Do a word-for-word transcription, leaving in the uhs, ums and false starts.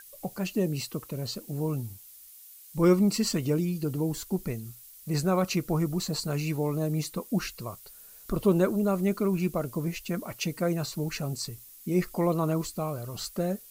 o každé místo, které se uvolní. Bojovníci se dělí do dvou skupin. Vyznavači pohybu se snaží volné místo uštvat, proto neúnavně krouží parkovištěm a čekají na svou šanci. Jejich kolona neustále roste